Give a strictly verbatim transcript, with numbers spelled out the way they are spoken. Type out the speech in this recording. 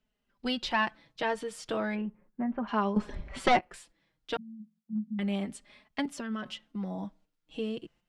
WeChat, Jazz's story, mental health, sex, job, finance, and so much more. Here